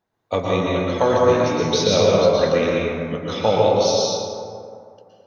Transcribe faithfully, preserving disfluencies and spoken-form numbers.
of the McCarthys themselves are the McCulloughs.